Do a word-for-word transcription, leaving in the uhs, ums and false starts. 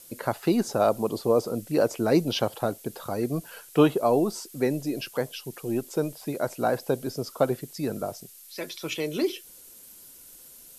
Cafés haben oder sowas und die als Leidenschaft halt betreiben, durchaus, wenn sie entsprechend strukturiert sind, sich als Lifestyle-Business qualifizieren lassen. Selbstverständlich.